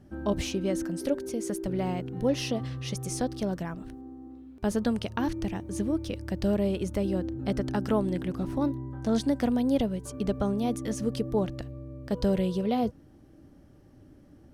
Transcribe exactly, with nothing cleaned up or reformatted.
Общий вес конструкции составляет больше шестьсот килограммов. По задумке автора, звуки, которые издает этот огромный глюкофон, должны гармонировать и дополнять звуки порта, которые являются